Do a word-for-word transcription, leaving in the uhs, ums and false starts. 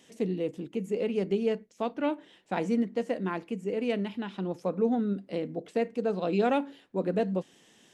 في ال في الkids area ديّة فترة، فعايزين نتفق مع الkids area إن إحنا هنوفّر لهم آآ بوكسات كده صغيّرة، وجبات بس